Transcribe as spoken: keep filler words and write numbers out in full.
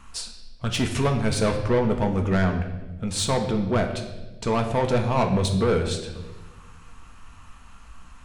And she flung herself prone upon the ground, and sobbed and wept till I thought her heart must burst.